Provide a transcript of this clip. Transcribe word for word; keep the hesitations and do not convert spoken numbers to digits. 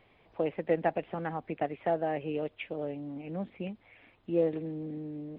pues setenta personas hospitalizadas y ocho en, en U C I, y el,